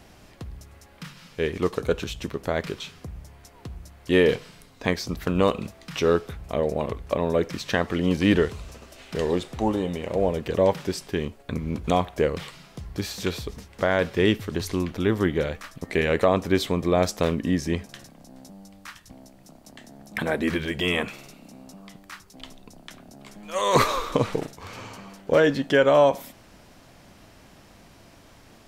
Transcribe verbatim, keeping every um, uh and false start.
Hey, look, I got your stupid package. Yeah, thanks for nothing, jerk. I don't want to, I don't like these trampolines either. They're always bullying me. I want to get off this thing. And knocked out. This is just a bad day for this little delivery guy. Okay, I got onto this one the last time easy. And I did it again. No! Why did you get off?